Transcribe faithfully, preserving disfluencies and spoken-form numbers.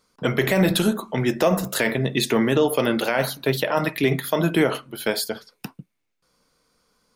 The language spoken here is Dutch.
Een bekende truc om je tand te trekken is door middel van een draadje dat je aan de klink van de deur bevestigt.